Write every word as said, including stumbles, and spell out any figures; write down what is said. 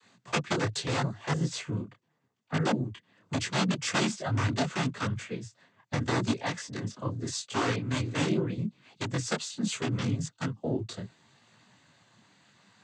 popular tale has its root, a root which may be traced among different countries, and though the accidents of this story may vary, yet the substance remains unaltered.